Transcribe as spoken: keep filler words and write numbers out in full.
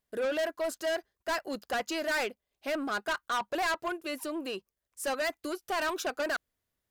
Roller coaster काय उदकाची ride हें म्हाका आपलें आपूण वेंचूंक दी, सगळें तूंच थारावंक शकना.